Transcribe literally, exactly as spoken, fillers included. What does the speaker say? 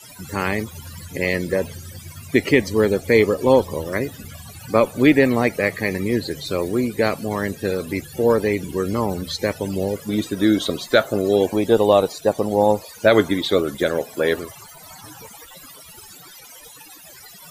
time, and that the kids were their favorite local, right? But we didn't like that kind of music, so we got more into, before they were known, Steppenwolf. We used to do some Steppenwolf. We did a lot of Steppenwolf. That would give you sort of the general flavor.